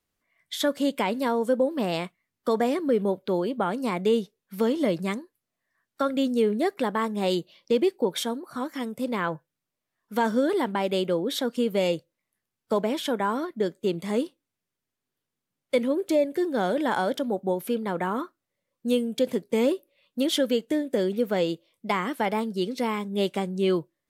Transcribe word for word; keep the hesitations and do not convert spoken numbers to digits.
Sau khi cãi nhau với bố mẹ, cậu bé mười một tuổi bỏ nhà đi với lời nhắn: con đi nhiều nhất là ba ngày để biết cuộc sống khó khăn thế nào, và hứa làm bài đầy đủ sau khi về. Cậu bé sau đó được tìm thấy. Tình huống trên cứ ngỡ là ở trong một bộ phim nào đó, nhưng trên thực tế, những sự việc tương tự như vậy đã và đang diễn ra ngày càng nhiều